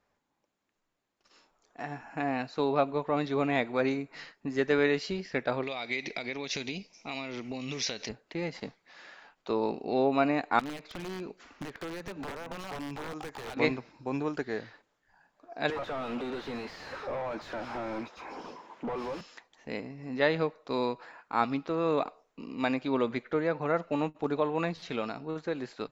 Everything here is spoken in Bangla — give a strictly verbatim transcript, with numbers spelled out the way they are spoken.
আহ, হ্যাঁ, সৌভাগ্যক্রমে জীবনে একবারই যেতে পেরেছি, সেটা হলো আগের আগের বছরই আমার বন্ধুর সাথে, ঠিক আছে? তো ও মানে আমি অ্যাকচুয়ালি ভিক্টোরিয়াতে ঘোরার কোনো বন্ধু বলতে কে? আগে, বন্ধু বন্ধু বলতে কে? আরে চল তুই তো চিনিস। ও আচ্ছা, হ্যাঁ, বল বল। সে যাই হোক, তো আমি তো মানে কি বলবো, ভিক্টোরিয়া ঘোরার কোনো পরিকল্পনাই ছিল না, বুঝতে পারলিস তো।